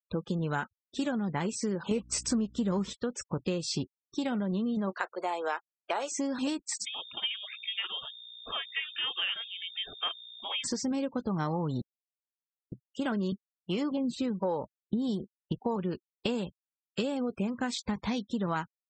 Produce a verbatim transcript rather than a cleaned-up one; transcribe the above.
時には、キロの代数平包みキロを一つ固定し、キロの任意の拡大は、代数平包進めることが多い。キロに、有限集合、E、イコール、A。A を転化した対キロは、